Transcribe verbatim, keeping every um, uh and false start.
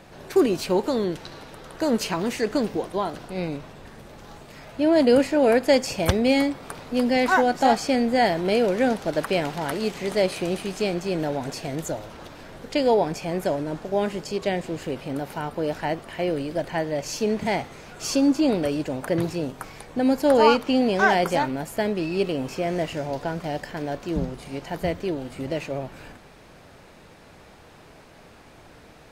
处理球更更强势、更果断了。嗯，因为刘诗雯在前边应该说到现在没有任何的变化，一直在循序渐进的往前走。这个往前走呢，不光是技战术水平的发挥，还还有一个他的心态、心境的一种跟进。那么作为丁宁来讲呢，三比一领先的时候，刚才看到第五局，他在第五局的时候。